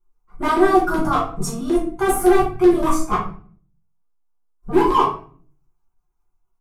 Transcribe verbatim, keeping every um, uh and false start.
長いことじーっと座ってみました。でも、